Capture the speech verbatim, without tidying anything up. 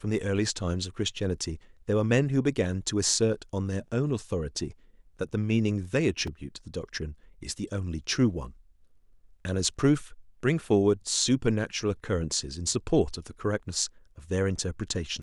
From the earliest times of Christianity, there were men who began to assert on their own authority that the meaning they attribute to the doctrine is the only true one, and as proof bring forward supernatural occurrences in support of the correctness of their interpretation.